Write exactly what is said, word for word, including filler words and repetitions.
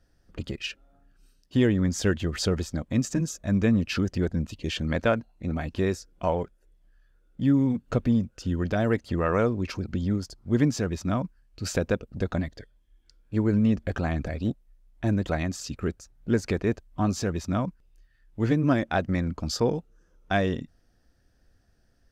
application. Here you insert your ServiceNow instance and then you choose the authentication method, in my case, auth. You copy the redirect U R L which will be used within ServiceNow to set up the connector. You will need a client I D and the client's secret. Let's get it on ServiceNow. Within my admin console, I